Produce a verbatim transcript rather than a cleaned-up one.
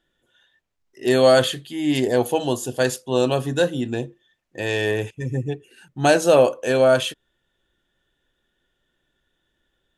Eu acho que é o famoso, você faz plano, a vida ri, né? É, mas, ó, eu acho